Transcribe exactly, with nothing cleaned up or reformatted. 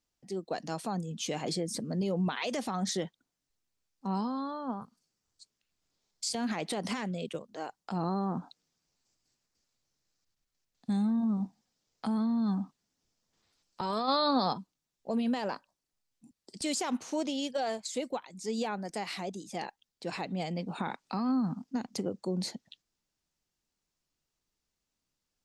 这个管道放进去，还是什么那种埋的方式？哦，深海钻探那种的。哦，嗯，哦，哦，我明白了，就像铺的一个水管子一样的，在海底下，就海面那个块儿。哦，那这个工程。